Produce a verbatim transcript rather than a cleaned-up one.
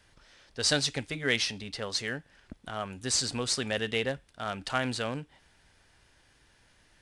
The sensor configuration details here. Um, this is mostly metadata. Um, time zone